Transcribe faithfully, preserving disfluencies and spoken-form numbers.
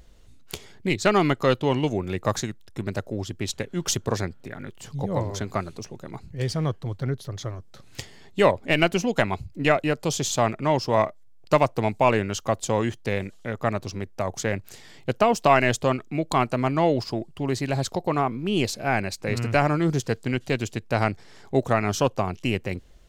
Niin, sanoimmeko jo tuon luvun, eli kaksikymmentäkuusi pilkku yksi prosenttia nyt kokoomuksen Joo. kannatuslukema. Ei sanottu, mutta nyt on sanottu. Joo, ennätyslukema. Ja, ja tosissaan nousua tavattoman paljon, jos katsoo yhteen kannatusmittaukseen. Ja tausta-aineiston mukaan tämä nousu tulisi lähes kokonaan miesäänestäjistä. Mm. Tämähän on yhdistetty nyt tietysti tähän Ukrainan sotaan tietenkin.